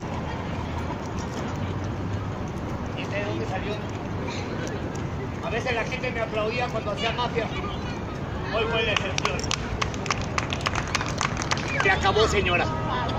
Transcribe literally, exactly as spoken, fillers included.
¿Y de dónde salió? A veces la gente me aplaudía cuando hacía mafia. Hoy fue la excepción. Se acabó, señora.